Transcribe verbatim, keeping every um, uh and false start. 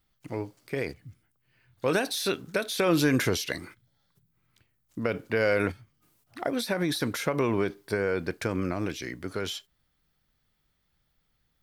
Okay. Well, that's uh, that sounds interesting. But uh, I was having some trouble with uh, the terminology because